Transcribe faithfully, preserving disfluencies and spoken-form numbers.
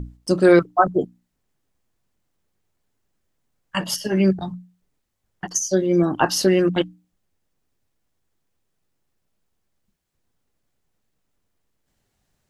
Donc, euh, moi, j'ai- absolument, absolument, absolument.